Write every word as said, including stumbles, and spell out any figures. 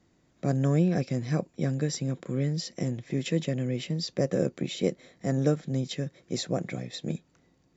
but knowing I can help younger Singaporeans and future generations better appreciate and love nature is what drives me